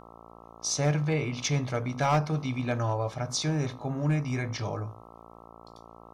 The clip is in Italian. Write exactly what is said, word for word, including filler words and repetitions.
Serve il centro abitato di Villanova, frazione del comune di Reggiolo.